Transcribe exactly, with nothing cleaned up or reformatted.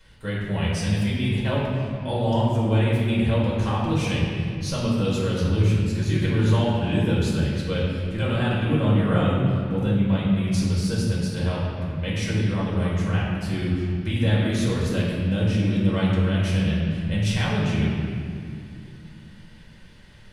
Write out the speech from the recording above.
Great points. And if you need help along the way, if you need help accomplishing some of those resolutions, because you can resolve to do those things, but if you don't know how to do it on your own, well, then you might need some assistance to help make sure that you're on the right track, to be that resource that can nudge you in the right direction and, and challenge you